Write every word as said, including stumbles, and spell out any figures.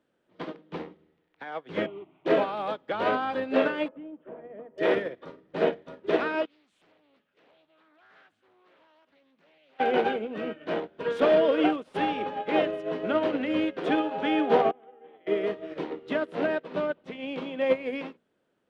Have you forgot in nineteen twenty how you so you see it's no need to be worried. Just let the teenage